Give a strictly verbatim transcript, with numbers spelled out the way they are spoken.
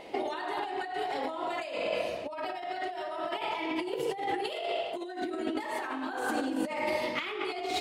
want the vapor to evaporate, water vapor to evaporate and keeps the tree cool during the summer season. And they